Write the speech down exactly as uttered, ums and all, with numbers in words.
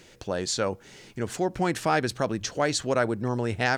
play. So, you know, four point five is probably twice what I would normally have